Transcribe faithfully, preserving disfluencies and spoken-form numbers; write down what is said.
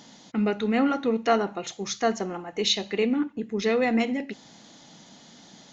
Embatumeu la tortada pels costats amb la mateixa crema i poseu-hi ametlla picada.